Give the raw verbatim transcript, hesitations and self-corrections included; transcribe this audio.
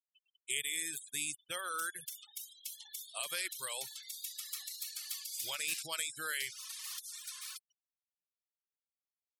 It is the third of April, twenty twenty-three.